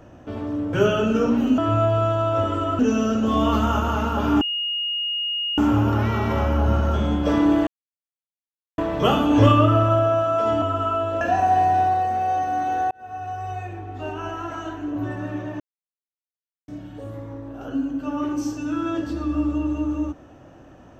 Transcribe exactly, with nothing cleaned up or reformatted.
Đưa lúng đưa noa băng mơ van mê ăn con sữa chua